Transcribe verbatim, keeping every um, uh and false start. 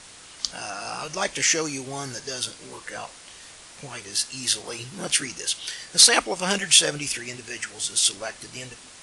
Uh, I'd like to show you one that doesn't work out quite as easily. Let's read this. A sample of one hundred seventy-three individuals is selected. The